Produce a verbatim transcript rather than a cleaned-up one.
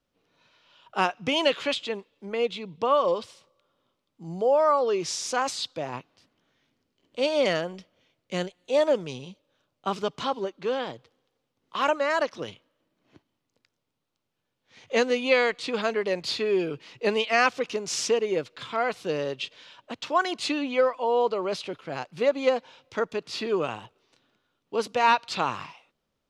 Uh, being a Christian made you both morally suspect and an enemy of the public good, automatically. In the year two hundred two, in the African city of Carthage, a twenty-two-year-old aristocrat, Vibia Perpetua, was baptized.